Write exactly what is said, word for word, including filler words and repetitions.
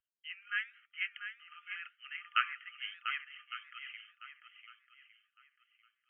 inline স্কেট line অনেক আগে থেকেই